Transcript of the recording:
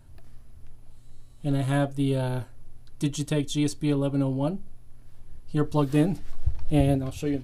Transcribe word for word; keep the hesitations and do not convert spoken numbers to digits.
and I have the uh, Digitech G S B eleven oh one here plugged in, and I'll show you